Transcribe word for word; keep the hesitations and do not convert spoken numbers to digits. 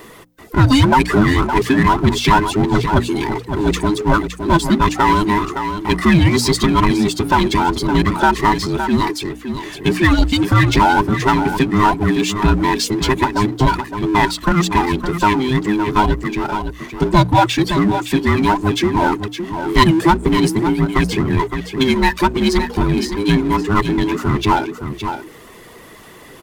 Early in my career, I figured out which jobs were worth marketing and which ones weren't, mostly by trial and error. I created a system that I used to find jobs and make contracts as a freelancer. If you're looking for a job or trying to figure out where you should go next, then check out LinkedIn. Ask Curtis Guide to find me a dream developer job. The book walks you through figuring out what you want, and companies that you can criteria, meaning that companies and employees need you to recommend you for a job.